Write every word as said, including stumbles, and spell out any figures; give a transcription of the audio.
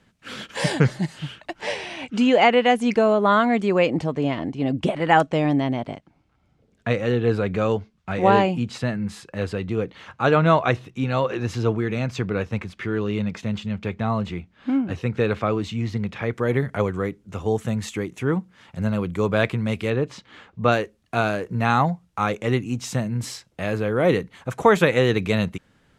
Do you edit as you go along, or do you wait until the end? You know, get it out there and then edit. I edit as I go. I Why? edit each sentence as I do it. I don't know. I, th- you know, this is a weird answer, but I think it's purely an extension of technology. Hmm. I think that if I was using a typewriter, I would write the whole thing straight through, and then I would go back and make edits. But uh, now I edit each sentence as I write it. Of course, I edit again at the